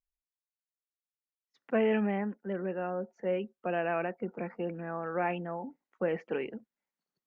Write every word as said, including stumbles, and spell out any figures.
Spider-Man le ruega a Darkseid parar ahora que el traje del nuevo Rhino fue destruido.